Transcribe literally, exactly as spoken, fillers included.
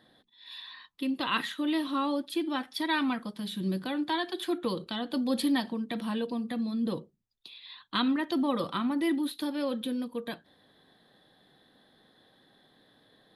কিন্তু আসলে হওয়া উচিত বাচ্চারা আমার কথা শুনবে, কারণ তারা তো ছোট, তারা তো বোঝে না কোনটা ভালো কোনটা মন্দ। আমরা তো বড়, আমাদের বুঝতে হবে ওর জন্য কোটা।